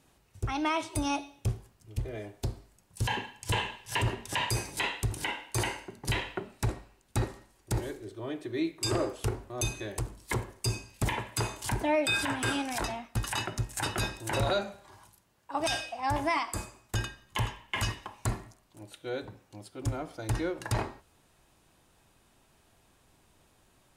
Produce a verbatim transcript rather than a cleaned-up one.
I'm mashing it. Okay. It is going to be gross. Okay. Sorry to see my hand right there. What? Okay, how's that? That's good. That's good enough. Thank you.